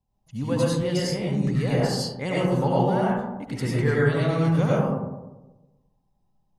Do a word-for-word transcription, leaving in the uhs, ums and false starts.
U S P S and U P S, and with the mobile app, you can take care of anything on the go.